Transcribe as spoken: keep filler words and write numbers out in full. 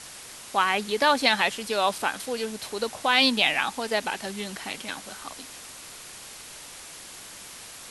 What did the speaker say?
划一道线，还是就要反复就是涂的宽一点，然后再把它晕开，这样会好一点。